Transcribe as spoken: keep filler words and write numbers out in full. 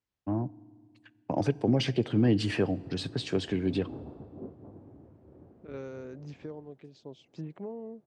Hein. En fait, pour moi, chaque être humain est différent. Je sais pas si tu vois ce que je veux dire? Heu, différent dans quel sens? Physiquement?